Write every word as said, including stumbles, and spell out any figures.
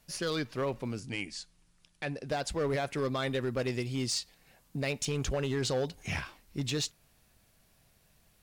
necessarily throw from his knees. And that's where we have to remind everybody that he's nineteen, twenty years old. Yeah. He just